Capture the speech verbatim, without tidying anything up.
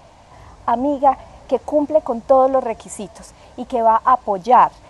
amiga que cumple con todos los requisitos y que va a apoyar